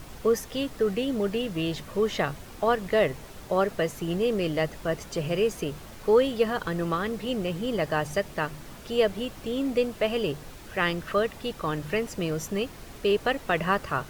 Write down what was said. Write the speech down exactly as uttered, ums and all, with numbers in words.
उसकी तुडी मुडी वेशभूषा और गर्द और पसीने में लथपथ चेहरे से कोई यह अनुमान भी नहीं लगा सकता कि अभी तीन दिन पहले फ्रैंकफर्ट की कॉन्फ्रेंस में उसने पेपर पढ़ा था।